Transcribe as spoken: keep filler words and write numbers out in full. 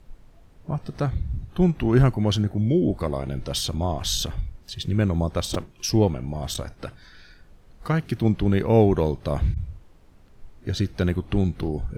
Tätä tuntuu ihan kuin mä olisin niin kuin muukalainen tässä maassa. Siis nimenomaan tässä Suomen maassa, että kaikki tuntuu niin oudolta. Ja sitten niin kuin tuntuu,